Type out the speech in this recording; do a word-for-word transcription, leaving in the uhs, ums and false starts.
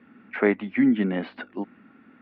trade unionist